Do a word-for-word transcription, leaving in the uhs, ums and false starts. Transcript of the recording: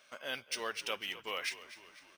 and George W. Bush.